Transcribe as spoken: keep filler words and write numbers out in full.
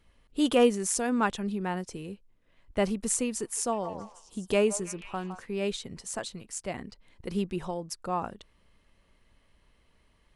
He gazes so much on humanity that he perceives its soul. He gazes upon creation to such an extent that he beholds God.